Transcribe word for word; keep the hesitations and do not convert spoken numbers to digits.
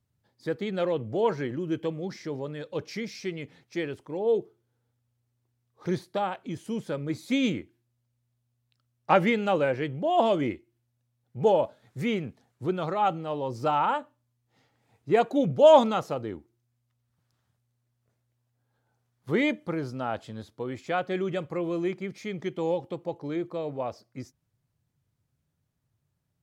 Святий народ Божий – люди тому, що вони очищені через кров Христа Ісуса Месії. А Він належить Богові, бо Він виноградна лоза, яку Бог насадив. Ви призначені сповіщати людям про великі вчинки того, хто покликав вас із